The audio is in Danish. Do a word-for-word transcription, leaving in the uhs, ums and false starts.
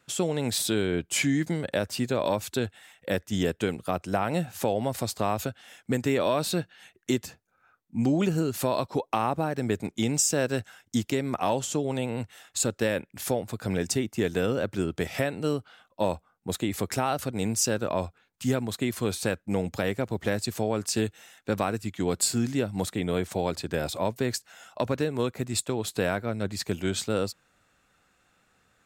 Afsoningstypen er tit og ofte, at de er dømt ret lange former for straffe, men det er også et mulighed for at kunne arbejde med den indsatte igennem afsoningen, så den form for kriminalitet, de har lavet, er blevet behandlet og måske forklaret for den indsatte, og de har måske fået sat nogle brikker på plads i forhold til, hvad var det, de gjorde tidligere, måske noget i forhold til deres opvækst, og på den måde kan de stå stærkere, når de skal løslades.